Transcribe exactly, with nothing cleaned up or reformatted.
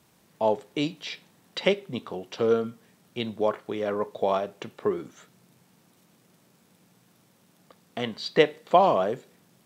of each technical term in what we are required to prove. And step five